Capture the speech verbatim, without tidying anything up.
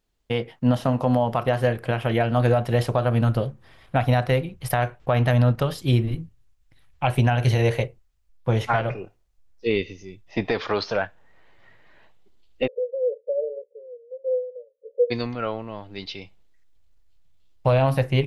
No son como partidas del Clash Royale, ¿no? Que duran tres o cuatro minutos. Imagínate estar cuarenta minutos y al final que se deje. Pues Ah, claro. claro. Sí, sí, sí. Sí te frustra. Mi número uno, Dinchi. Podemos decir